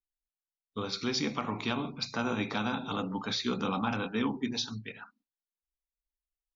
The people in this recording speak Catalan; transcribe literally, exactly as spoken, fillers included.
L'església parroquial està dedicada a l'advocació de la Mare de Déu i de Sant Pere.